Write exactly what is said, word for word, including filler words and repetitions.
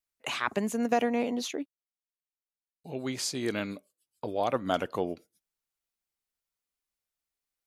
happens in the veterinary industry? Well, we see it in a lot of medical